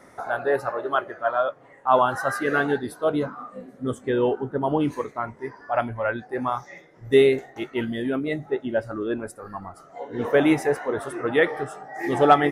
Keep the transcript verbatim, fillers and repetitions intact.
Plan de Desarrollo Marquetal avanza cien años de historia. Nos quedó un tema muy importante para mejorar el tema del de, eh, medio ambiente y la salud de nuestras mamás. Muy felices por esos proyectos, no solamente